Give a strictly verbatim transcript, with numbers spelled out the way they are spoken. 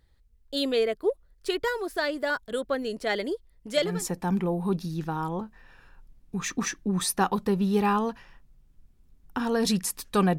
ఈ మేరకు చిఠాముసాయిదా రూపొందించాలని జలవనరుల శాఖ se tam dlouho díval, už už ústa otevíral, ale říct to nedokázal.